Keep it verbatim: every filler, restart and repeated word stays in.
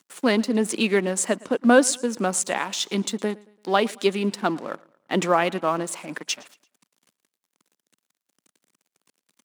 Flint, in his eagerness, had put most of his mustache into the life-giving tumbler and dried it on his handkerchief.